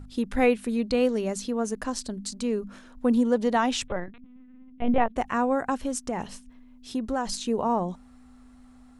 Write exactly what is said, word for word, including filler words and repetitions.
He prayed for you daily as he was accustomed to do when he lived at Eichberg, and at the hour of his death he blessed you all.